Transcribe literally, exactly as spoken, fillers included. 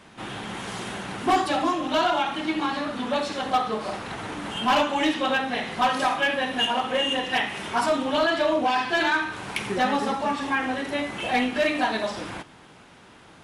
मग जेव्हा मुलाला वाटतं की माझ्यावर दुर्लक्ष करतात लोक, मला कोणीच बघत नाही, मला चॉकलेट देत नाही, मला प्रेम देत नाही, असं मुलाला जेव्हा वाटतं ना तेव्हा सबकॉन्शियस माइंड मध्ये ते अँकरिंग झालेलं असतं.